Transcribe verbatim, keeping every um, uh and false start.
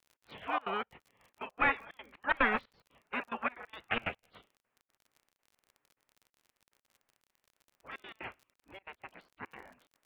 food, the way we dress, and the way we act. We need to understand